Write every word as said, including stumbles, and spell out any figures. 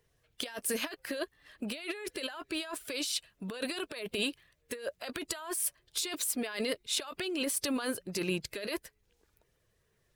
کیٛاہ ژٕ ہٮ۪کہٕ گیڈرے تِلاپیا فِش برگر پیٹی تہٕ اٮ۪پِِٹاس چپس میانہِ شاپنگ لسٹہٕ منٛزٕ ڈیلیٖٹ کٔرِتھ ؟